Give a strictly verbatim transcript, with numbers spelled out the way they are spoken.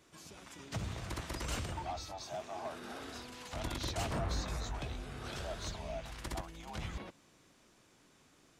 Hostiles have the hard point. Friendly shotgun is ready. Bring it up, squad. Our U A V.